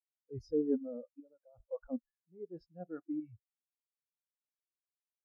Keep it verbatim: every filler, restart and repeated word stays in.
they say in the, the other gospel account, may this never be.